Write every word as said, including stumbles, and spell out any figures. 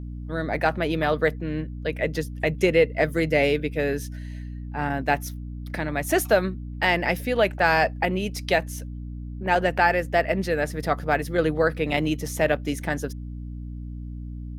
room. I got my email written. Like I just, I did it every day because uh, that's kind of my system. And I feel like that I need to get, now that that is, that engine, as we talked about, is really working, I need to set up these kinds of